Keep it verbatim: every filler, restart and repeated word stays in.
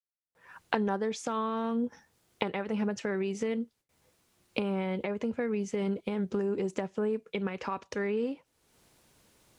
another song, and Everything Happens for a Reason. And Everything for a Reason and Blue is definitely in my top three.